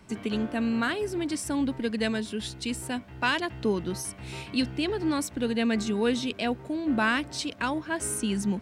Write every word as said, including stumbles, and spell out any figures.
e trinta, mais uma edição do programa Justiça para Todos. E o tema do nosso programa de hoje é o combate ao racismo.